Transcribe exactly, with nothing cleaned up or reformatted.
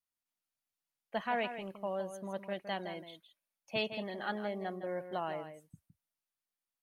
The hurricane caused moderate damage, taking an unknown number of lives.